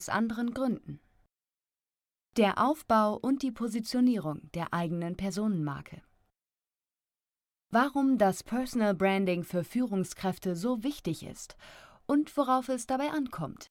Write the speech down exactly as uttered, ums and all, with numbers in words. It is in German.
anderen Gründen. Der Aufbau und die Positionierung der eigenen Personenmarke. Warum das Personal Branding für Führungskräfte so wichtig ist und worauf es dabei ankommt,